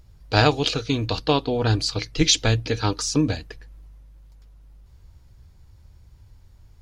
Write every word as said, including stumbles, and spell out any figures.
Байгууллагын дотоод уур амьсгал тэгш байдлыг хангасан байдаг.